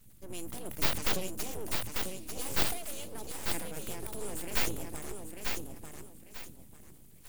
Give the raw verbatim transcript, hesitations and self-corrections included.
Lo que estás leyendo, estás leyendo, no para que a tu nombre, sino para nombre, sino para